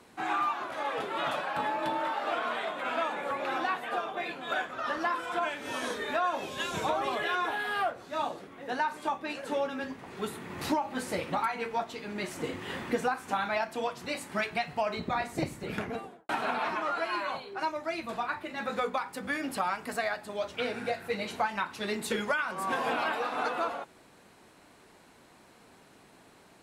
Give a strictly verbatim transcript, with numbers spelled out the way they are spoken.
The last top eight tournament was proper sick, but I didn't watch it and missed it. Because last time I had to watch this prick get bodied by Cystic. And I'm a raver, and I'm a raver, but I can never go back to Boomtown because I had to watch him get finished by Natural in two rounds.